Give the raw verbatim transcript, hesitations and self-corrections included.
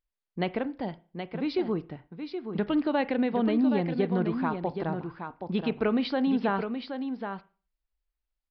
Nekrmte, nekrmte, vyživujte, vyživujte. Doplňkové krmivo Doplňkové není jen krmivo jednoduchá, není jen potrava. jednoduchá potrava. Díky promyšleným, Díky zás... promyšleným zás...